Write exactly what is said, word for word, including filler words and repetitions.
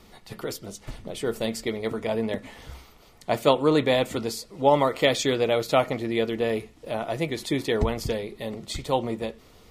to Christmas. Not sure if Thanksgiving ever got in there. I felt really bad for this Walmart cashier that I was talking to the other day. Uh, I think it was Tuesday or Wednesday, and she told me that